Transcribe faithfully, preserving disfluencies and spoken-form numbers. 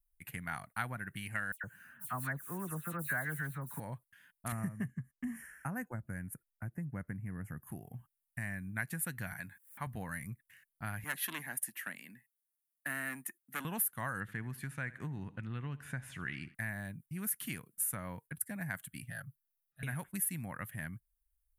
it came out. I wanted to be her. I'm like, ooh, those little daggers are so cool. Um, I like weapons. I think weapon heroes are cool. And not just a gun. How boring. Uh, he actually has to train. And the little scarf, it was just like, ooh, a little accessory. And he was cute. So it's going to have to be him. And I hope we see more of him.